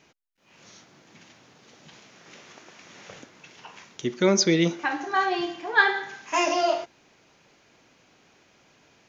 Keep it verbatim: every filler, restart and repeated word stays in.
Keep going, sweetie. Come to mommy. Come on.